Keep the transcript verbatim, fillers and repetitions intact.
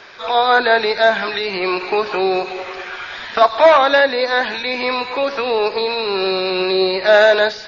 قال لأهلهم كثوا فقال لأهلهم كثوا إني آنست